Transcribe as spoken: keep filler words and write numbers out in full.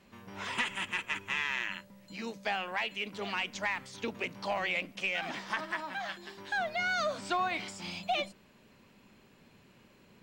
You fell right into my trap, stupid Corey and Kim. Oh, no! Zoinks! It's